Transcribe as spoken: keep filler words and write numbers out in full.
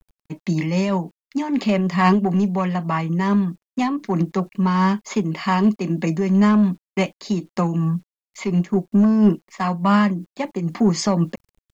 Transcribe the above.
ปีแล้วย้อนแคมทางบ่มีบ่อนระบายน้ำยามฝนตกมาเส้นทางเต็มไปด้วยน้ำและขีดตมซึ่งทุกมื้อชาวบ้านจะเป็นผู้ซ่อม